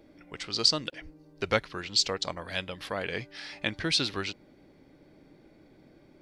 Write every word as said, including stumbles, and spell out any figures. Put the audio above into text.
which was a Sunday. The Beck version starts on a random Friday, and Pierce's version